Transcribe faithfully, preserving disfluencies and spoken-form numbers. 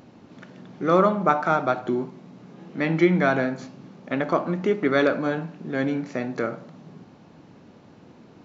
Lorong Bakar Batu Mandarin Gardens and Cognitive Development Learning Centre